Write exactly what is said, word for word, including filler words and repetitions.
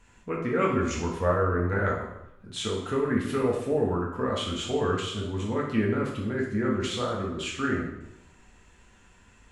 But the others were firing now, and so Cody fell forward across his horse and was lucky enough to make the other side of the stream.